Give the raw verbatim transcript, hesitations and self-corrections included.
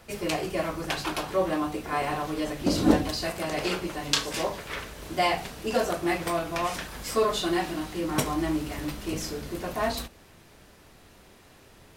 Kétféle igeragozásnak a problematikájára, hogy ezek ismeretesek, erre építeni fogok, de igazat megvalva szorosan ebben a témában nem igen készült kutatás.